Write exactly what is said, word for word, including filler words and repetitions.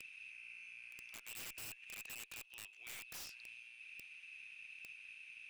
I believe that within a couple of weeks,